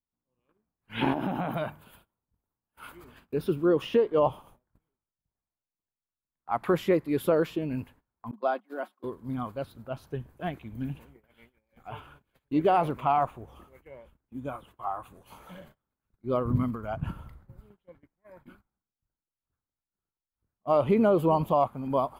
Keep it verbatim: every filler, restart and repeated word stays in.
This is real shit, y'all. I appreciate the assertion, and I'm glad you're escorting me out. That's the best thing. Thank you, man. Uh, you guys are powerful. You guys are powerful. You gotta remember that. Oh, uh, he knows what I'm talking about.